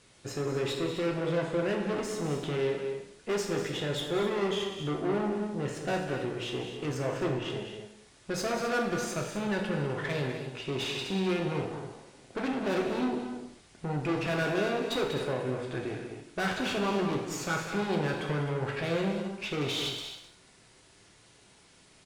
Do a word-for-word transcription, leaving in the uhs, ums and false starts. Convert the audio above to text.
مثل گذشته که مضاف‌الیه اسمی که اسم پیش از خودش به اون نسبت داده بشه، اضافه میشه. مثال زدم به سفینة نوحین، کشتی نوح. ببینید در این دو کلمه چه اتفاقی افتاده. وقتی شما میگید سفینة نوحین، کشتی